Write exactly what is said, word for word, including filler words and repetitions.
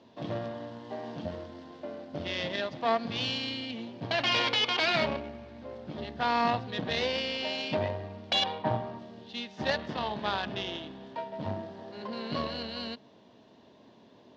cares for me. She calls me baby. She sits on my knee.